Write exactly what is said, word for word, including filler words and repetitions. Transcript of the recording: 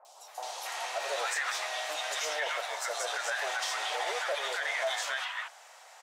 Андрей, вы тяжело, как вы сказали, закончили игровую карьеру и начали